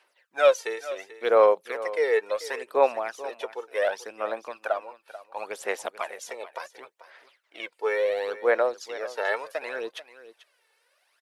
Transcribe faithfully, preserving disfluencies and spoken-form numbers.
No, sí, sí, sí, pero fíjate que no sé ni cómo has hecho porque a veces no la encontramos, como que se desaparece en el patio. Y pues bueno, sí, o sea, hemos tenido de hecho